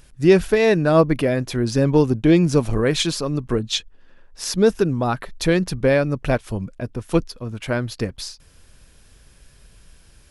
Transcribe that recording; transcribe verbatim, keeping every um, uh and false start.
The affair now began to resemble the doings of Horatius on the bridge. Smith and Mike turned to bay on the platform at the foot of the tram steps.